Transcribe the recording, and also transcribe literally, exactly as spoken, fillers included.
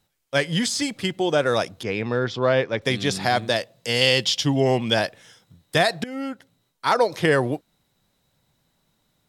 like you see people that are like gamers, right? Like they just mm-hmm. have that edge to them that that dude, I don't care.